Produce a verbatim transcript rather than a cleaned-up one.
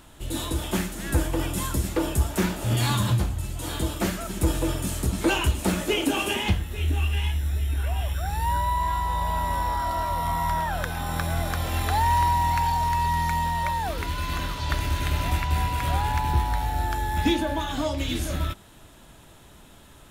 These are my homies.